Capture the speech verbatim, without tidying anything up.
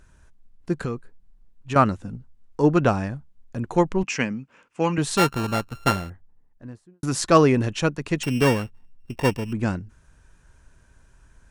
The cook, Jonathan, Obadiah, and Corporal Trim formed a circle about the fire, and as soon as the scullion had shut the kitchen door, the corporal begun.